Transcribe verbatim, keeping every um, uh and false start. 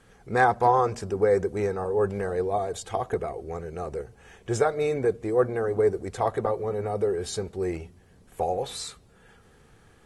map on to the way that we in our ordinary lives talk about one another. Does that mean that the ordinary way that we talk about one another is simply false?